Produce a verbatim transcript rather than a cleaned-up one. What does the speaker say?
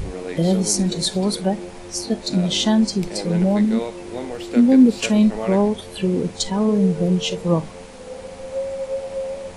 There he sent his horse back, slept in a shanty till morning, and then the train crawled through a towering bench of rock.